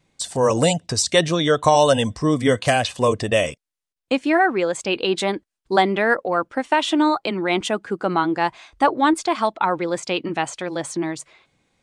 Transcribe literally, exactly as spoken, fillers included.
for a link to schedule your call and improve your cash flow today. If you're a real estate agent, lender, or professional in Rancho Cucamonga that wants to help our real estate investor listeners,